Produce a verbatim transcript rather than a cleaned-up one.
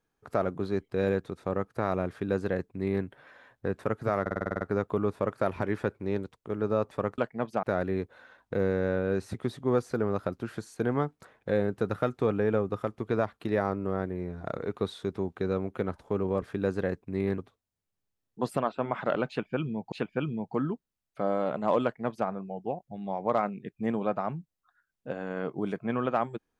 اتفرجت على الجزء التالت، واتفرجت على الفيل الازرق اتنين، اتفرجت على كده كله، اتفرجت على الحريفه اتنين، كل ده اتفرجت لك نبذة عليه. آه، سيكو سيكو بس اللي ما دخلتوش في السينما. آه، انت دخلته ولا ايه؟ لو دخلته كده احكي لي عنه، يعني ايه قصته وكده، ممكن ادخله برضه الفيل الازرق اتنين. بص، انا عشان ما احرقلكش الفيلم وكلش الفيلم كله، فانا هقول لك نبذه عن الموضوع. هم عباره عن اتنين ولاد عم، آه والاتنين ولاد عم